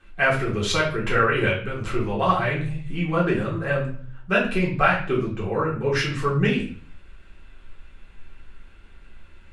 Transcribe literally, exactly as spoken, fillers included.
After the secretary had been through the line, he went in and then came back to the door and motioned for me.